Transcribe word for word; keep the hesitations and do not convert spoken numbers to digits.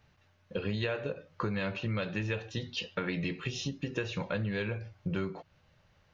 Riyad connaît un climat désertique avec des précipitations annuelles de .